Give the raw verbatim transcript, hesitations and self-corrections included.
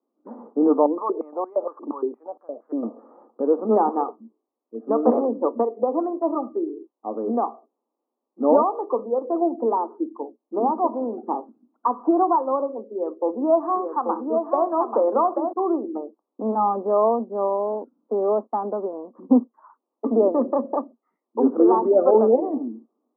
Y nos vamos volviendo viejos, como dice la canción. Pero eso no, no. no. Eso no, no permiso, pero déjeme interrumpir. A ver. No. no. Yo me convierto en un clásico. Me hago vintage. Adquiero valor en el tiempo. Vieja, tiempo. jamás. Vieja, usted no, jamás. Pero usted, tú dime. No, yo, yo sigo estando bien. Bien. Un clásico bien.